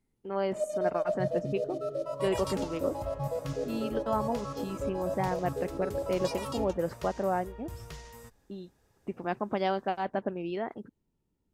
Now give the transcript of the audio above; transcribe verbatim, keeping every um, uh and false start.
no es una raza en específico, yo digo que es un beagle, y lo amo muchísimo, o sea, me recuerdo, eh, lo tengo como de los cuatro años, y tipo me ha acompañado en cada etapa de mi vida,